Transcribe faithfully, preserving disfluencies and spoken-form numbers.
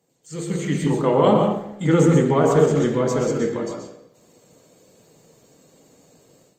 засучить рукава и разгребать, разгребать, разгребать.